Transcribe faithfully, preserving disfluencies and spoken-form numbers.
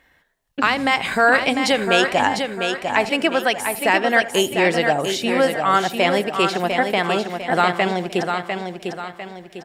I met her, I in, met Jamaica. her in Jamaica. I think it was like seven or like eight years ago. She was on a family vacation with her family. I was on family vacation. On family vacation. On family vacation.